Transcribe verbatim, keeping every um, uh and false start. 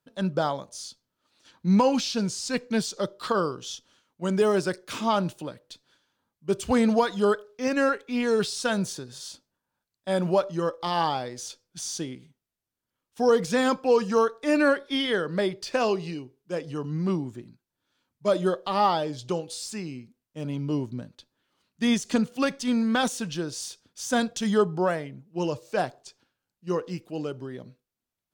and balance. Motion sickness occurs when there is a conflict between what your inner ear senses and what your eyes see. For example, your inner ear may tell you that you're moving, but your eyes don't see any movement. These conflicting messages sent to your brain will affect your equilibrium.